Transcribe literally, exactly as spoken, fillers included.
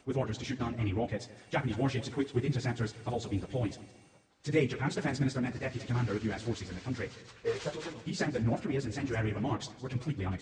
with orders to shoot down any rockets. Japanese warships equipped with interceptors have also been deployed. Today, Japan's defense minister met the deputy commander of U S forces in the country. He said that North Korea's incendiary remarks were completely unacceptable.